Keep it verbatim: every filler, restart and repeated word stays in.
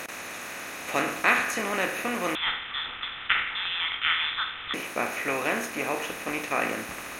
Von achtzehnhundertfünfundsiebzig war Florenz die Hauptstadt von Italien.